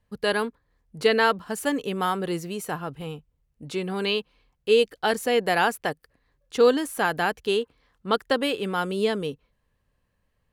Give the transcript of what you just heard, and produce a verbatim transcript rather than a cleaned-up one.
محترم جناب حسن امام رضوی صاحب ہیں جنہوں نے ایک عرصہ دراز تک چھولس سادات کے مکتبِ امامیہ میں